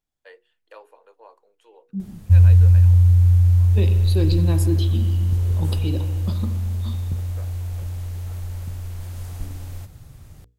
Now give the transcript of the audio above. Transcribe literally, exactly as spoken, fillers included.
在药房的话工作，应该来得还好。对，所以现在是挺 OK 的。